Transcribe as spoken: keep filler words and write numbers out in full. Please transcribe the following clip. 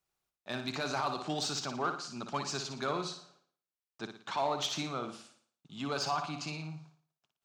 And because of how the pool system works and the point system goes, the college team of U S hockey team